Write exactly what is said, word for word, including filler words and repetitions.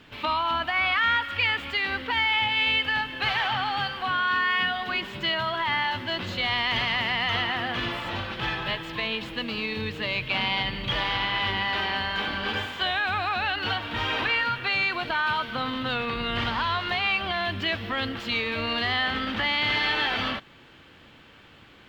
For they ask us to pay the bill, and while we still have the chance, let's face the music and dance. Soon we'll be without the moon, humming a different tune, and then